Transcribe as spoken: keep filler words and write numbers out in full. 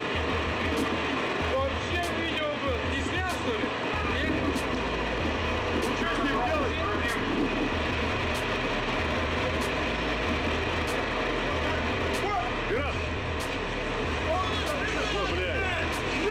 Вообще видео был. Не снят, что ли? Нет? Ну что с ним делать? Пират! О, блядь!